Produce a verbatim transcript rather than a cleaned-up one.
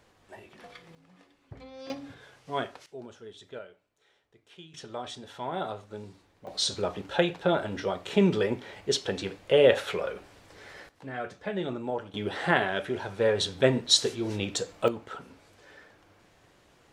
There you go. Right, almost ready to go. The key to lighting the fire, other than lots of lovely paper and dry kindling, is plenty of airflow. Now, depending on the model you have, you'll have various vents that you'll need to open.